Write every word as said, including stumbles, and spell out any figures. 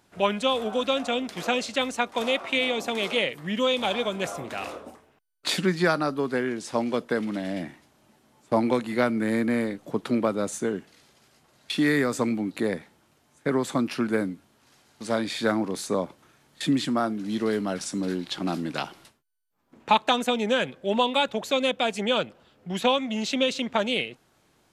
먼저 오거돈 전 부산시장 사건의 피해 여성에게 위로의 말을 건넸습니다. 치르지 않아도 될 선거 때문에 선거 기간 내내 고통받았을 피해 여성분께 새로 선출된 부산시장으로서 심심한 위로의 말씀을 전합니다. 박 당선인은 오만과 독선에 빠지면 무서운 민심의 심판이